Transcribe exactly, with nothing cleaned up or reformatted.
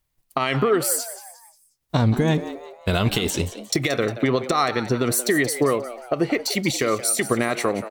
I'm Bruce. I'm Greg. And I'm Casey. Together, we will dive into the mysterious world of the hit T V show Supernatural.